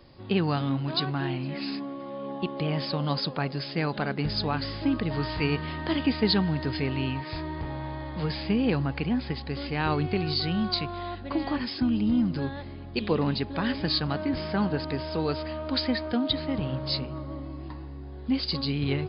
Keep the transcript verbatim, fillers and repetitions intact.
Eu a amo demais. E peço ao nosso Pai do Céu para abençoar sempre você, para que seja muito feliz. Você é uma criança especial, inteligente, com um coração lindo e por onde passa chama a atenção das pessoas por ser tão diferente. Neste dia,